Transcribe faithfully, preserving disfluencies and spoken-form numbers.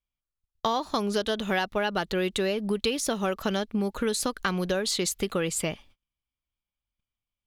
অসংযত ধৰা পৰা বাতৰিটোৱে গোটেই চহৰখনত মুখৰোচক আমোদৰ সৃষ্টি কৰিছে